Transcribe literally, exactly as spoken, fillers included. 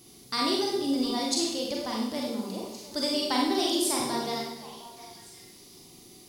அனைவரும் இந்த நிகழ்ச்சியை கேட்டு பயன்பெறுமாறு புதுகை பண்பலையை சார்பாக